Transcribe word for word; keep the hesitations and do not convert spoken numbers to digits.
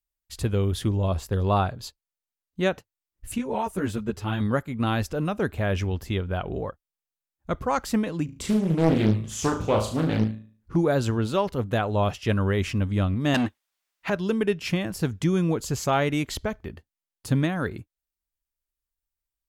to those who lost their lives. Yet, few authors of the time recognized another casualty of that war. Approximately two million surplus women, who as a result of that lost generation of young men, had limited chance of doing what society expected, to marry.